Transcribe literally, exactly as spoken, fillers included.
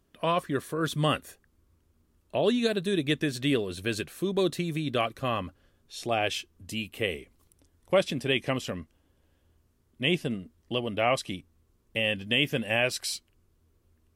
off your first month. All you got to do to get this deal is visit FuboTV.com slash DK. Question today comes from Nathan Lewandowski, and Nathan asks,